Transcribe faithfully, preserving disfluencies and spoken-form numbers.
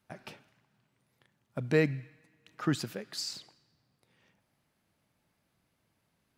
a big crucifix.